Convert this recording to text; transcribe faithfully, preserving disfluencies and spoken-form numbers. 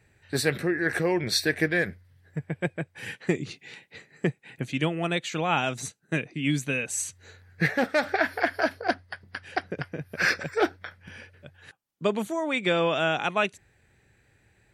Just input your code and stick it in. If you don't want extra lives, use this. But before we go, uh, I'd like to